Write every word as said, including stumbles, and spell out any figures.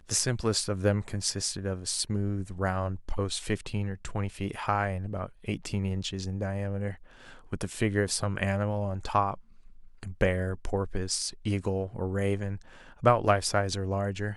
The simplest of them consisted of a smooth, round post fifteen or twenty feet high and about eighteen inches in diameter, with the figure of some animal on top, a bear, porpoise, eagle, or raven, about life-size or larger.